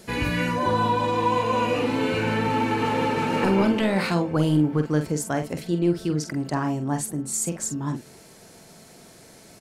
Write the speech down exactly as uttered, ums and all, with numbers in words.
I wonder how Wayne would live his life if he knew he was going to die in less than six months.